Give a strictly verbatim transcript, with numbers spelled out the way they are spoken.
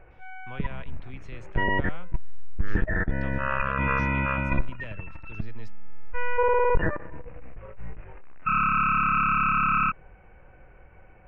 Moja intuicja jest taka, że to wymaga olbrzymiej pracy od liderów, którzy z jednej strony...